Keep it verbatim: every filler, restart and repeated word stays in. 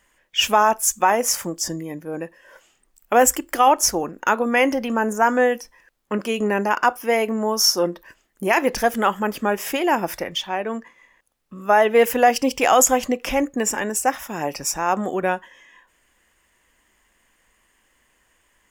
schwarz-weiß funktionieren würde. Aber es gibt Grauzonen, Argumente, die man sammelt und gegeneinander abwägen muss. Und ja, wir treffen auch manchmal fehlerhafte Entscheidungen, weil wir vielleicht nicht die ausreichende Kenntnis eines Sachverhaltes haben oder